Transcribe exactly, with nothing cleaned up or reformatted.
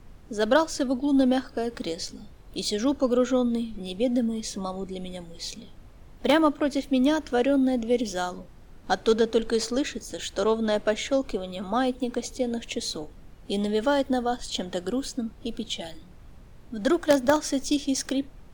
Забрался в углу на мягкое кресло и сижу погруженный в неведомые самому для меня мысли. Прямо против меня отворенная дверь в залу. Оттуда только и слышится, что ровное пощелкивание маятника стенных часов и навевает на вас чем-то грустным и печальным. Вдруг раздался тихий скрип